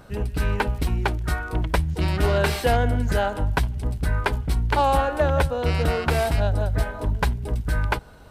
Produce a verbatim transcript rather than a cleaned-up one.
Kill, kill, kill. Well done, all over the world.